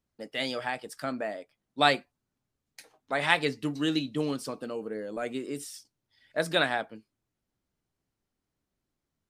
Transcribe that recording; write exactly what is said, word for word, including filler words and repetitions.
Nathaniel Hackett's comeback. Like, like Hackett's do, really doing something over there. Like, it, it's that's gonna happen.